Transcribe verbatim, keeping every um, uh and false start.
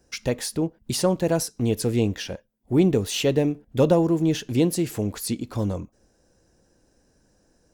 tekstu i są teraz nieco większe. Windows siedem dodał również więcej funkcji ikonom.